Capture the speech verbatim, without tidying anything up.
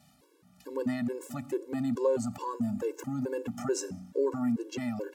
And when they had inflicted many blows upon them, they threw them into prison, ordering the jailer